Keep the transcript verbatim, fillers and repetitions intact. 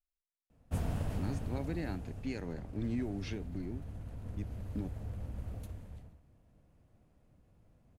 У нас два варианта. Первое, у нее уже был, и, ну,